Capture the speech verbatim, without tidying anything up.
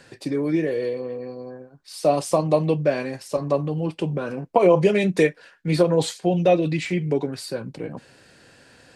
E ti devo dire, sta, sta andando bene, sta andando molto bene. Poi ovviamente mi sono sfondato di cibo come sempre.